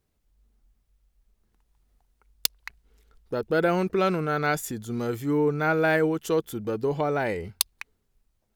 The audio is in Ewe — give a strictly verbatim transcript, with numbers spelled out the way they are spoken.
Kpekpeɖeŋu kple nunana si dumeviwo na lae wotsɔ tu gbedoxɔ lae.